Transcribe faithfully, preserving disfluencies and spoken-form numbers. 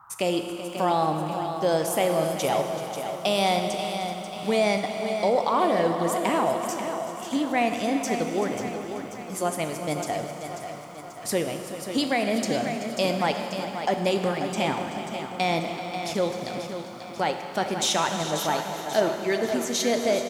escape from the Salem jail. And when old Otto was out, he ran into the warden. His last name was Bento. So anyway, he ran into him in like a neighboring town and killed him. Like fucking shot him, was like, oh, you're the piece of shit that